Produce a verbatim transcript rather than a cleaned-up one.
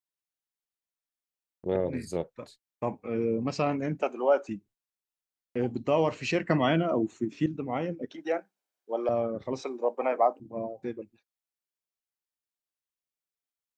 اه يعني ط- بالظبط. طب آه، مثلا انت دلوقتي آه، بتدور في شركه معينه او في فيلد معين اكيد يعني، ولا خلاص اللي ربنا يبعته هتقبل بيه؟